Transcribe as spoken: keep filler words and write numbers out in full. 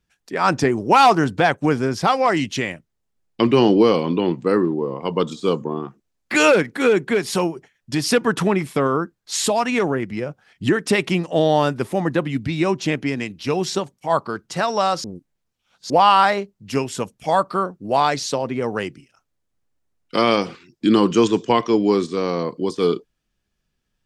Deontay Wilder's back with us. How are you, champ? I'm doing well. I'm doing very well. How about yourself, Brian? Good, good, good. So December twenty-third, Saudi Arabia, you're taking on the former W B O champion in Joseph Parker. Tell us why Joseph Parker, why Saudi Arabia? Uh, you know, Joseph Parker was uh, was a